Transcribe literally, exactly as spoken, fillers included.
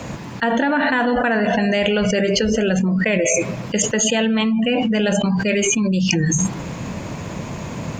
Ha trabajado para defender los derechos de las mujeres, especialmente de las mujeres indígenas.